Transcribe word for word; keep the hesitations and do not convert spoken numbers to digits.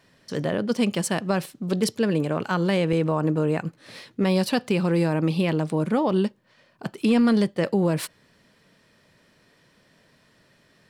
Så vidare. Och då tänker jag så här, varför, det spelar väl ingen roll, alla är vi barn i början. Men jag tror att det har att göra med hela vår roll. Att är man lite oerfaren